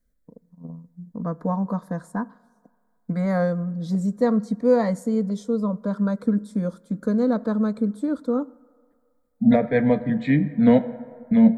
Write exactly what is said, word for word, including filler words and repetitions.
on va pouvoir encore faire ça. Mais euh, j'hésitais un petit peu à essayer des choses en permaculture. Tu connais la permaculture, toi? La permaculture? Non, non.